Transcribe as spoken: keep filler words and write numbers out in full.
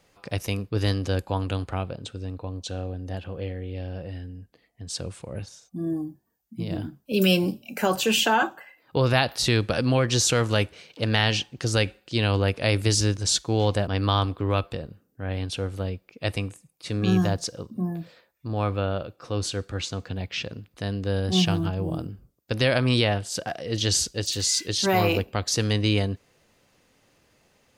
I think within the Guangdong province, within Guangzhou and that whole area and and so forth. Mm. Yeah. You mean culture shock? Well, that too, but more just sort of like imagine, because like, you know, like I visited the school that my mom grew up in, right? And sort of like, I think to me, mm. that's a, mm. more of a closer personal connection than the mm-hmm. Shanghai one. But there, I mean, yeah, it's, it's just, it's just, it's just right. more of like proximity and